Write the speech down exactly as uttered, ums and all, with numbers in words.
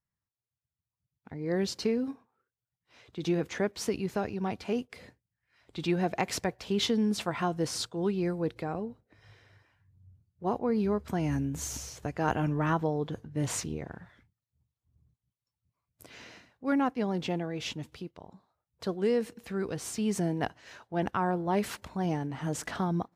Are yours too? Did you have trips that you thought you might take? Did you have expectations for how this school year would go? What were your plans that got unraveled this year? We're not the only generation of people to live through a season when our life plan has come